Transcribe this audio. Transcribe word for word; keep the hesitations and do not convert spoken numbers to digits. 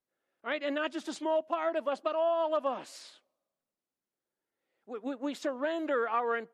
Right? And not just a small part of us, but all of us. We, we, we surrender our